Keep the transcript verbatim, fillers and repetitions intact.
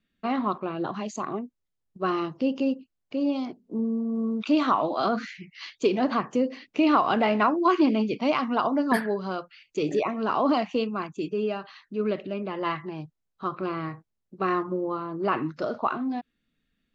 cá hoặc là lẩu hải sản. Và cái cái cái ừm, khí hậu ở chị nói thật chứ khí hậu ở đây nóng quá cho nên chị thấy ăn lẩu nó không phù hợp. Chị chỉ ăn lẩu khi mà chị đi ờ, du lịch lên Đà Lạt nè, hoặc là vào mùa lạnh cỡ khoảng